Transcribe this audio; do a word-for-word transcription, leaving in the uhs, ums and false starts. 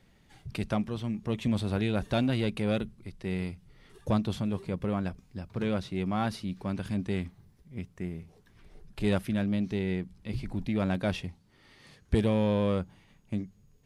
que están próximos a salir las tandas y hay que ver este, cuántos son los que aprueban las, las pruebas y demás y cuánta gente este, queda finalmente ejecutiva en la calle. Pero en,